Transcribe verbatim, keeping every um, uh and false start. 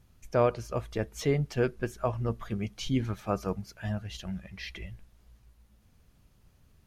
Allerdings dauert es oft Jahrzehnte, bis auch nur primitive Versorgungseinrichtungen entstehen.